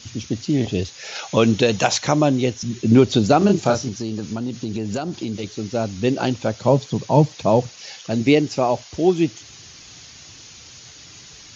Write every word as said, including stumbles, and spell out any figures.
spezifisch ist. Und äh, das kann man jetzt nur zusammenfassend sehen. Man nimmt den Gesamtindex und sagt, wenn ein Verkaufsdruck auftaucht, dann werden zwar auch positiv